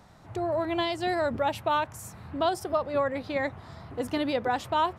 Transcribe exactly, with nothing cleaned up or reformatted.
Door organizer or brush box. Most of what we order here is going to be a brush box.